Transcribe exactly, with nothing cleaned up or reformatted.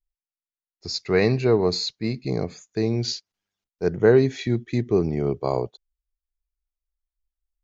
The stranger was speaking of things that very few people knew about.